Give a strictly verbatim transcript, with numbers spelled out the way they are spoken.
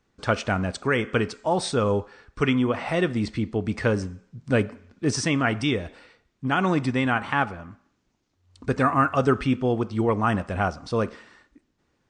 touchdown, that's great. But it's also putting you ahead of these people because, like, it's the same idea. Not only do they not have him, but there aren't other people with your lineup that has him. So, like,